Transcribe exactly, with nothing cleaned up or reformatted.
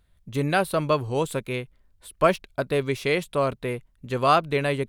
ਜਿੰਨਾ ਸੰਭਵ ਹੋ ਸਕੇ ਸਪੱਸ਼ਟ ਅਤੇ ਵਿਸ਼ੇਸ਼ ਤੌਰ ਤੇ ਜਵਾਬ ਦੇਣਾ ਯਕੀਨੀ ਬਣਾਓ।